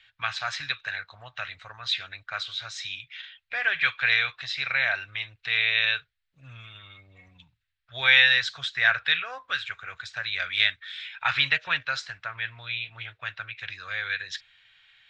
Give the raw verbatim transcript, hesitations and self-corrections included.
más fácil de obtener como tal información en casos así, pero yo creo que si realmente mm, puedes costeártelo, pues yo creo que estaría bien. A fin de cuentas, ten también muy, muy en cuenta, mi querido Ever,